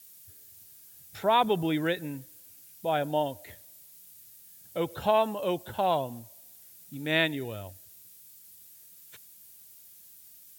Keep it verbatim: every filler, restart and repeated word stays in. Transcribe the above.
probably written by a monk. O come, O come, Emmanuel.